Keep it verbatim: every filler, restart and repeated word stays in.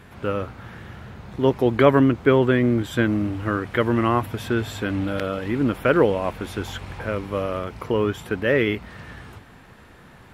the local government buildings and or government offices, and uh, even the federal offices have uh, closed today.